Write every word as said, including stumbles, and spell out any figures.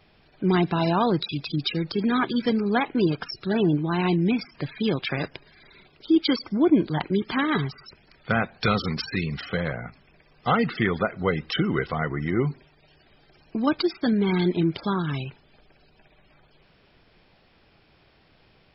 My biology teacher did not even let me explain why I missed the field trip. He just wouldn't let me pass. That doesn't seem fair. I'd feel that way, too, if I were you. What does the man imply?